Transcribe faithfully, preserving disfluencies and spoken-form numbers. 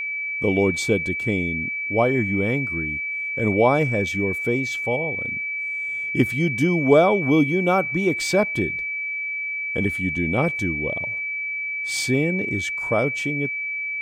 The Lord said to Cain, "Why are you angry, and why has your face fallen? If you do well, will you not be accepted? And if you do not do well, sin is crouching at